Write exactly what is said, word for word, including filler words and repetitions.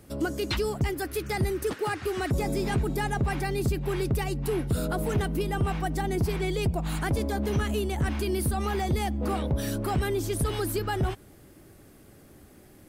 Makitu enzo chitalenti kwatu machezi ya kutara pajani shikuli chaitu afuna pila mapajani shiriliko atitotuma ine atini somoleleko koma nishisomu ziba no